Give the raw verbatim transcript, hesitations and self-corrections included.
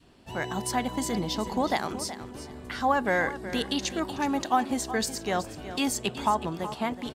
We're outside of his initial cooldowns. However, the H P requirement on his first skill is a problem that can't be